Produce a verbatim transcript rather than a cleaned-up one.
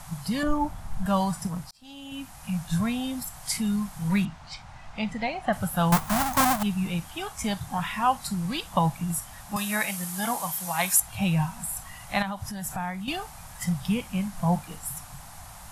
Do goals to achieve and dreams to reach. In today's episode, I'm going to give you a few tips on how to refocus when you're in the middle of life's chaos. And I hope to inspire you to get in focus.